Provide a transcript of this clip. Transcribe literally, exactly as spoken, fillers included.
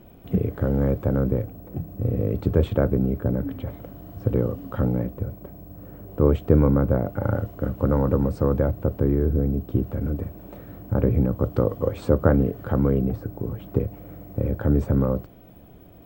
えー、考えたので、えー、一度調べに行かなくちゃと、それを考えておった。どうしてもまだこの頃もそうであったというふうに聞いたので、ある日のことを密かにカムイに宿をして、えー、神様を